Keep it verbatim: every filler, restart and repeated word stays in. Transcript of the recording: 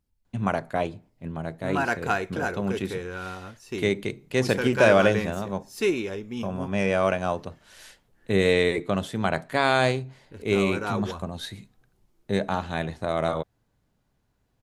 Es Maracay. El Maracay se, Maracay, me gustó claro, que muchísimo. queda, sí, Que, que, que es muy cerca cerquita de de Valencia, ¿no? Valencia. Como, Sí, ahí como mismo. media hora en auto. Eh, conocí Maracay. Estado de Eh, ¿qué más Aragua. conocí? Eh, ajá, el estado de Aragua.